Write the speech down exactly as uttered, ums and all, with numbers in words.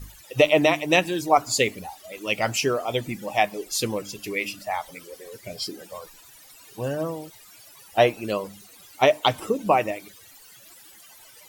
And that and that there's a lot to say for that, right? Like, I'm sure other people had similar situations happening where they were kind of sitting there going, well, I, you know, I, I could buy that.